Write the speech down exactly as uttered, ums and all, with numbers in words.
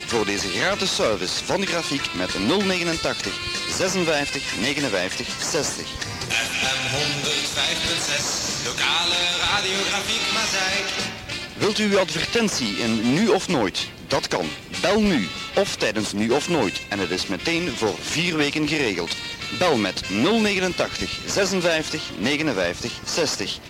Voor deze gratis service van de grafiek met nul negenentachtig zesenvijftig negenenvijftig zestig. F M honderdvijf punt zes, lokale radiografiek Mazeik. Wilt u uw advertentie in Nu of Nooit? Dat kan. Bel nu of tijdens Nu of Nooit en het is meteen voor vier weken geregeld. Bel met nul negenentachtig zesenvijftig negenenvijftig zestig.